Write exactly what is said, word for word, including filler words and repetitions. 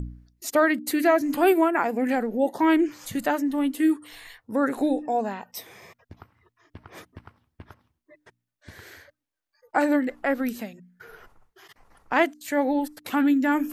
Started two thousand twenty-one, I learned how to wall climb. two thousand twenty-two, vertical, all that. I learned everything. I had struggles coming down